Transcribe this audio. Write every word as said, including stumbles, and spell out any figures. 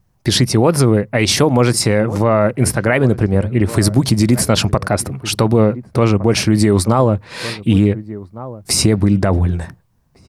Пишите отзывы, а еще можете в Инстаграме, например, или в Фейсбуке делиться нашим подкастом, чтобы тоже больше людей узнало, и все были довольны.